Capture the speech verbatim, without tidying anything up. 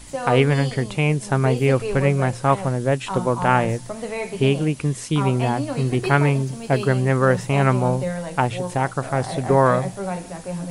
So I even me, entertained some idea of putting myself on a vegetable um, diet, vaguely conceiving um, that, you know, in becoming a graminivorous animal, I should sacrifice to Dora. I, I forgot exactly how